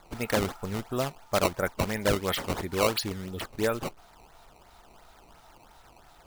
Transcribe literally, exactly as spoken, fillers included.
Tècnica disponible per al tractament d'aigües residuals i industrials